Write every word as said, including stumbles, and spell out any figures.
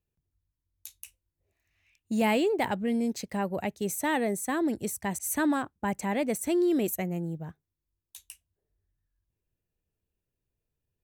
Yayin da a birnin Chicago ake sa ran samun iska sama ba tare da sanyi mai tsanani ba.